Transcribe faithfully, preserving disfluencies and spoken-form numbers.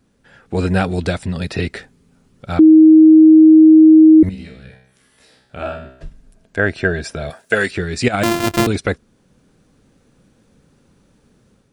well, then that will definitely take uh, immediately. Uh, very curious, though. Very curious. Yeah, I really expect